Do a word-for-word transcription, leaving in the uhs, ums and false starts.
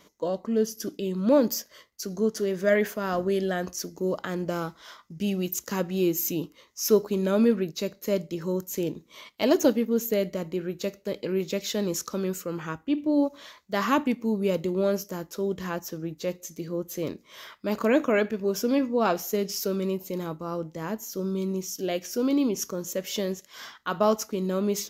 or close to a month to go to a very far away land to go and uh, be with Kabiyesi. So Queen Naomi rejected the whole thing. A lot of people said that the reject rejection is coming from her people, that her people were the ones that told her to reject the whole thing. My correct correct people, so many people have said so many things about that, so many like so many misconceptions about Queen Naomi's